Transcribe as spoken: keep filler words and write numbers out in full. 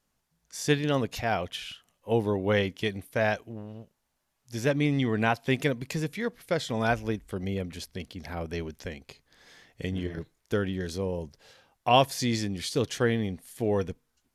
sitting on the couch, overweight, getting fat, does that mean you were not thinking? Because if you're a professional athlete, for me, I'm just thinking how they would think. And you're thirty years old, off season, you're still training for the